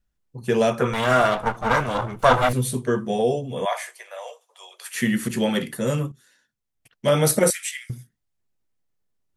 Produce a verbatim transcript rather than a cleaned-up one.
Porque lá também a procura é enorme. Talvez um Super Bowl, eu acho que não, do, do time de futebol americano. Mas, mas qual é o seu time?